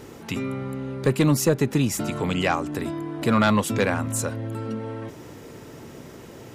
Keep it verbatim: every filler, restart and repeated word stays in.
perché non siate tristi come gli altri, che non hanno speranza.